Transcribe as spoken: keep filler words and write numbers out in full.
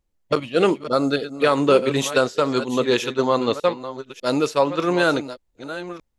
Tabii canım, ben de bir anda bilinçlensem ve bunları yaşadığımı anlasam ben de saldırırım yani.